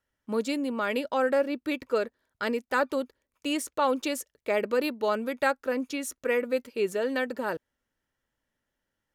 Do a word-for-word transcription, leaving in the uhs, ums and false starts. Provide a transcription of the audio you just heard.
म्हजी निमाणी order repeat कर आनी तातूंत तीस पाउंचीस Cadbury Bournvita crunchy spread with hazelnut घाल.